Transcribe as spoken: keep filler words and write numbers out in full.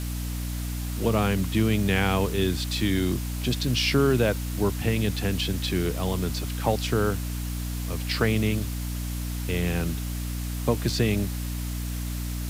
what I'm doing now is to just ensure that we're paying attention to elements of culture, of training, and focusing